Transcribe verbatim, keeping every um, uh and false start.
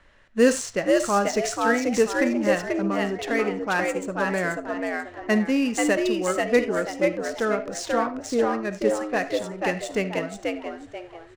This step this caused step extreme, caused extreme discontent among the trading among classes, trading of, classes America, of America, and these and set to work vigorously to stir up a strong feeling of disaffection against England.